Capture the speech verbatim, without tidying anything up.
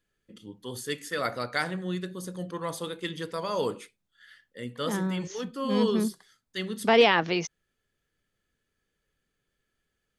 Torcer que, sei lá, aquela carne moída que você comprou no açougue aquele dia tava ótimo. Então, assim, tem Ah, sim. Uhum. muitos, tem muitos Variáveis.